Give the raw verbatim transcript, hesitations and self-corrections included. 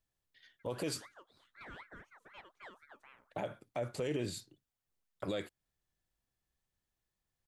Well, because I've I've played as like